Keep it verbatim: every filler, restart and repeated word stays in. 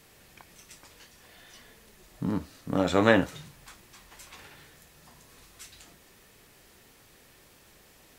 Hmm, más o menos.